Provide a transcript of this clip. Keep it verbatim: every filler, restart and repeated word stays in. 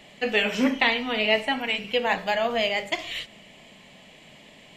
বেরোনোর টাইম হয়ে গেছে, আমার এদিকে ভাত বাড়াও হয়ে গেছে।